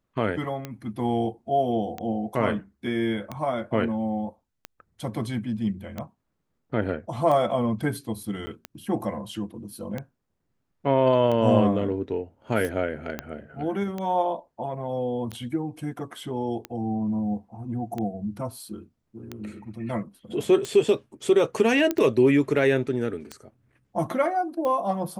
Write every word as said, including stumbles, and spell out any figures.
はい。プロンプトをお書いはい。て、はい、あはい。の、チャット ジーピーティー みたいな、はい。はい。はい、あの、テストする評価の仕事ですよね。ああ、なるはい。ほど。はいはいはいはいはい。俺は、あの、事業計画書の要項を満たすえーことになるんですかそ、ね。それ、そ、そそれはクライアントはどういうクライアントになるんですか？あ、クライアントは、あの、